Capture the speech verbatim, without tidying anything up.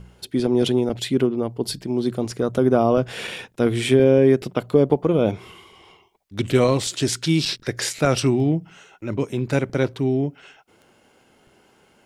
spíš zaměření na přírodu, na pocity muzikantské a tak dále. Takže je to takové poprvé. Kdo z českých textařů nebo interpretů